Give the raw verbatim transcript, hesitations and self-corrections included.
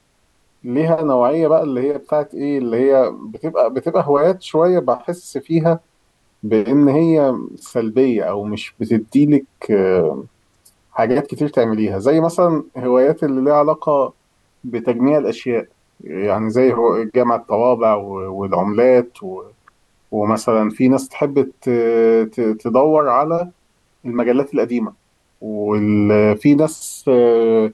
ليها نوعية بقى اللي هي بتاعت ايه، اللي هي بتبقى بتبقى هوايات شوية بحس فيها بان هي سلبية او مش بتديلك آه، حاجات كتير تعمليها، زي مثلا هوايات اللي ليها علاقة بتجميع الاشياء، يعني زي هو جمع الطوابع و- والعملات و- ومثلا في ناس تحب ت- ت- تدور على المجلات القديمة، وفي ناس